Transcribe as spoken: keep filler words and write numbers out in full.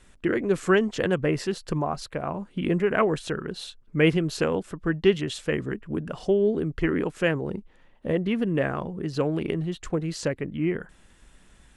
During the French anabasis to Moscow, he entered our service, made himself a prodigious favorite with the whole imperial family, and even now is only in his twenty-second year.